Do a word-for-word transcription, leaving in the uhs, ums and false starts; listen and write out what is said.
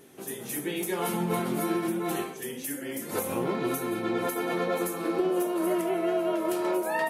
Since you've been gone, since you've been gone.